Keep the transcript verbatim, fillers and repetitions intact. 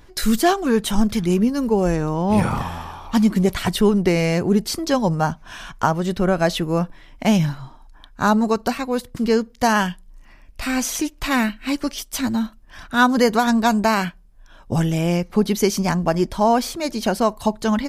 두 장을 저한테 내미는 거예요. 이야. 아니 근데 다 좋은데 우리 친정엄마 아버지 돌아가시고 에휴 아무것도 하고 싶은 게 없다. 다 싫다. 아이고 귀찮아. 아무데도 안 간다. 원래 고집세신 양반이 더 심해지셔서 걱정을